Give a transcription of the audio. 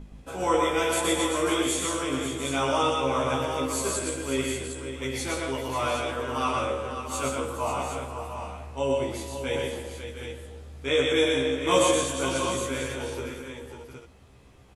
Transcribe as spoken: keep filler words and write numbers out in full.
For the United States Marines serving in Al Anbar have consistently exemplified their motto, Semper Fi, always faithful. They have been most especially faithful to the